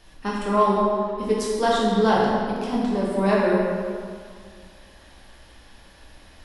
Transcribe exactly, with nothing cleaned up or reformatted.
After all, if it's flesh and blood, it can't live forever.